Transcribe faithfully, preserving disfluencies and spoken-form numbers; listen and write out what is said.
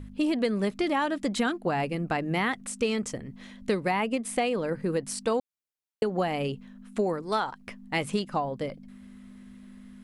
He had been lifted out of the junk wagon by Matt Stanton, the ragged sailor who had stolen away for luck, as he called it.